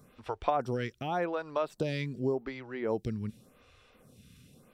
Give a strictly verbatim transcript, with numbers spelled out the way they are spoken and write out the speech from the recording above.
for Padre Island Mustang will be reopened when